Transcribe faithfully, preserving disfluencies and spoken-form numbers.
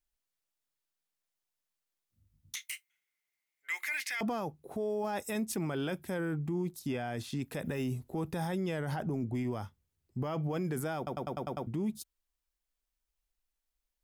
Dokar ta ba kowa ‘yancin mallakar dukiya shi kaɗai ko ta hanyar haɗin gwiwa. Babu wanda za a dukiya.